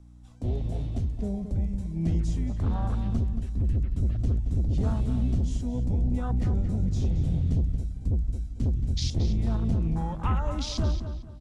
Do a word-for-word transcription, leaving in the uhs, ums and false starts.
都被你去看，要说不要客气，谁让我爱上